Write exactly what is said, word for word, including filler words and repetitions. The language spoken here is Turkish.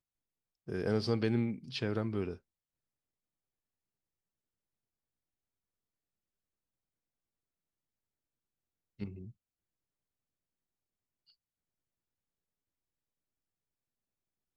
Ee, en azından benim çevrem böyle. Hı hı.